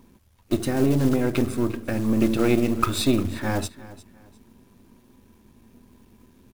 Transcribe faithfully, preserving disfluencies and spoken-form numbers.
Italian American food and Mediterranean cuisine has